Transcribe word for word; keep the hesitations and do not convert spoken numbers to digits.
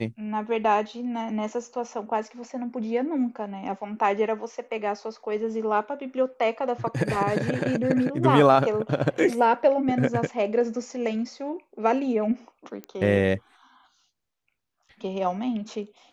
Sim. Na verdade, né, nessa situação, quase que você não podia nunca, né? A vontade era você pegar suas coisas e ir lá pra biblioteca da faculdade e dormir E dormir lá. lá. Porque lá, pelo menos, as regras do silêncio valiam. Porque, É, porque realmente.